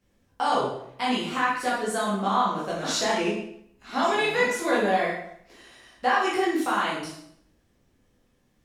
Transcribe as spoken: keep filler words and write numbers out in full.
Oh, and he hacked up his own mom with a machete. How many Vicks were there? That we couldn't find.